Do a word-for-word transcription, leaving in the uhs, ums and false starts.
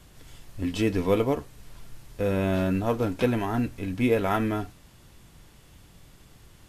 الجي ديفلوبر. آه النهارده هنتكلم عن البيئة العامة